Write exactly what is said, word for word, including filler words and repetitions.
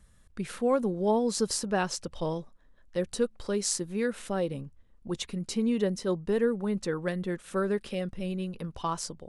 Before the walls of Sebastopol, there took place severe fighting, which continued until bitter winter rendered further campaigning impossible.